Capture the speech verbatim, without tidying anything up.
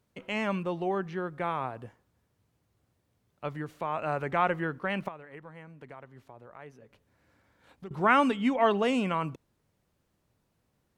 I am the Lord your God, of your fa- uh, the God of your grandfather Abraham, the God of your father Isaac. The ground that you are laying on